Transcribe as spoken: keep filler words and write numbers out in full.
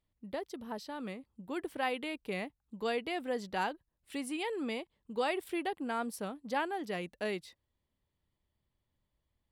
Dutch भाषामे good फ्राइडेकेँ गोएडे वृजडाग, फ्रीजियनमे गोएडफ्रीडक नामसँ जानल जाइत अछि।